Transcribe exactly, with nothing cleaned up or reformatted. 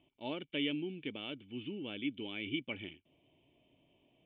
اور تیمم کے بعد وضو والی دعائیں ہی پڑھیں۔